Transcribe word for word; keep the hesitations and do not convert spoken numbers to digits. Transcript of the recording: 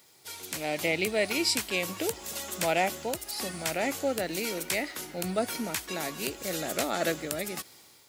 Delivery she came to Morocco. So ಮೊರಾಕೋದಲ್ಲಿ ಇವ್ರಿಗೆ ಒಂಬತ್ತು ಮಕ್ಕಳಾಗಿ ಎಲ್ಲರೂ ಆರೋಗ್ಯವಾಗಿದ್ದಾರೆ.